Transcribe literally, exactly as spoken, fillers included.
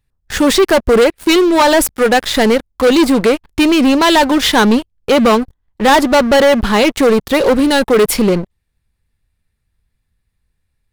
শশী কাপুরের ফিল্মওয়ালাস প্রোডাকশনের কলিযুগে তিনি রীমা লাগুর স্বামী এবং রাজ বব্বরের ভাইয়ের চরিত্রে অভিনয় করেছিলেন।